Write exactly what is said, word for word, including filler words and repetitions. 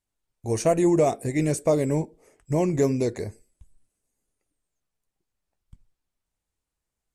Gosari hura egin ez bagenu, non geundeke?